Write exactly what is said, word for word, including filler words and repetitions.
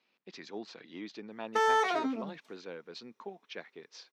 It is also used in the manufacture of life preservers and cork jackets.